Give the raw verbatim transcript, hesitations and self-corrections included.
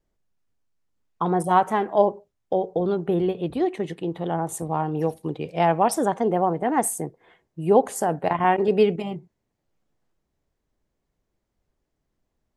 Ama zaten o, o onu belli ediyor, çocuk intoleransı var mı yok mu diyor. Eğer varsa zaten devam edemezsin. Yoksa be- herhangi bir ben